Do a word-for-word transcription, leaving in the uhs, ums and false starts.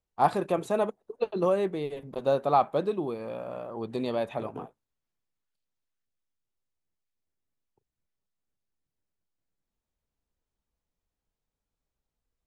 اخر كام سنه بقى دول اللي هو ايه بي- بدات العب بادل و... والدنيا بقت حلوه معايا.